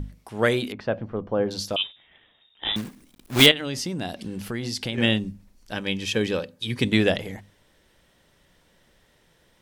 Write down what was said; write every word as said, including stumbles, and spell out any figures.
great, accepting for the players and stuff. And we hadn't really seen that, and Freese came yeah. in. I mean, just shows you like you can do that here.